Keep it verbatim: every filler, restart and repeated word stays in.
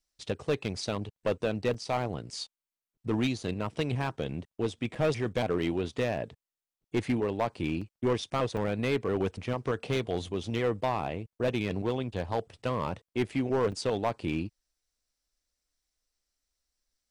a clicking sound, but then dead silence. The reason nothing happened was because your battery was dead. If you were lucky, your spouse or a neighbor with jumper cables was nearby, ready and willing to help. If you weren't so lucky,